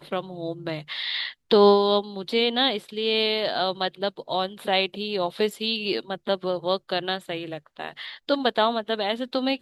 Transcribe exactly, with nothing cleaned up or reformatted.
From home में। तो मुझे ना इसलिए अ, मतलब ऑन साइट ही ऑफिस ही मतलब वर्क करना सही लगता है। तुम बताओ मतलब ऐसे तुम्हें